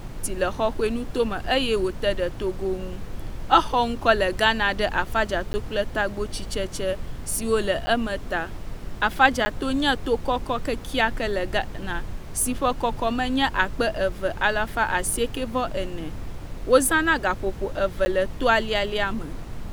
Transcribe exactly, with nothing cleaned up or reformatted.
si le xɔ ƒe nuto me eye wòte ɖe togo ŋu. Exɔ ŋkɔ le Ghana ɖe afadzato kple tagbo tsitsetse siwo le eme ta. Afadzato nye to kɔkɔ kekeake le Ghana si ƒe kɔkɔme nye akpe eve alafa asiekɛ vɔ ene. Wozãna gaƒoƒo eve le toa lialia me.